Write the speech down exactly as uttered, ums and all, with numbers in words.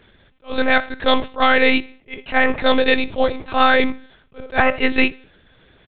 Doesn't have to come Friday. It can come at any point in time. But that is a